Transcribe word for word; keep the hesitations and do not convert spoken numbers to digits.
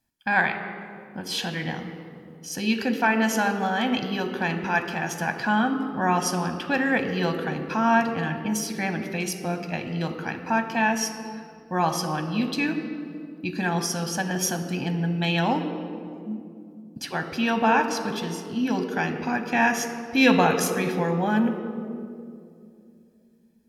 All right, let's shut her down. So you can find us online at yield crime podcast dot com. We're also on Twitter at yieldcrimepod and on Instagram and Facebook at yieldcrimepodcast. We're also on YouTube. You can also send us something in the mail to our P O Box, which is Yield Crime Podcast, P O Box three four one,